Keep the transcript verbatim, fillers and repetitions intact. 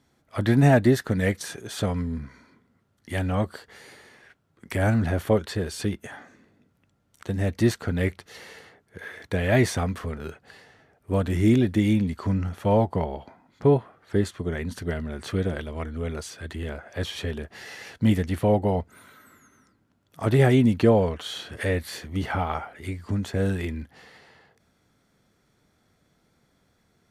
Og den her disconnect, som jeg nok gerne vil have folk til at se, den her disconnect, der er i samfundet, hvor det hele det egentlig kun foregår på Facebook eller Instagram eller Twitter, eller hvor det nu ellers er de her asociale medier, de foregår. Og det har egentlig gjort, at vi har ikke kun taget en